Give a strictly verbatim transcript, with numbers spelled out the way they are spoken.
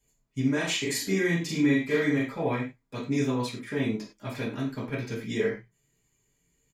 He matched experienced teammate Gary McCoy, but neither was retained after an uncompetitive year.